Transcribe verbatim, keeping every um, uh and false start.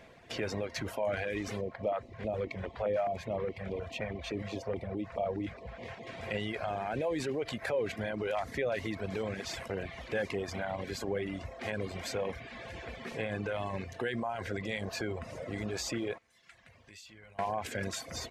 he doesn't look too far ahead. He's look about not looking to playoffs, not looking to championship. He's just looking week by week. And he, uh, I know he's a rookie coach, man, but I feel like he's been doing this for decades now, just the way he handles himself. And um, great mind for the game, too. You can just see it this year in our offense.